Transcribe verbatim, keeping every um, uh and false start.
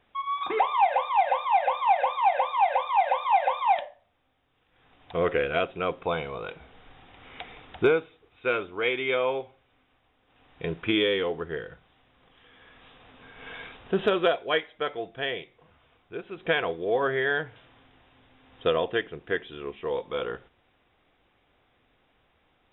Okay, that's enough playing with it. This says radio and P A over here. This has that white speckled paint. This is kind of war here. So I'll take some pictures, it'll show up better.